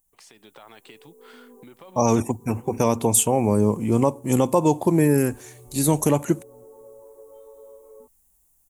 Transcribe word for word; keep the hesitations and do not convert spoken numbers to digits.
qui essayent de t'arnaquer et tout, mais pas Ah, il beaucoup. faut, faire faut faire attention. Bon, il y en a, il y en a pas beaucoup, mais disons que la plupart.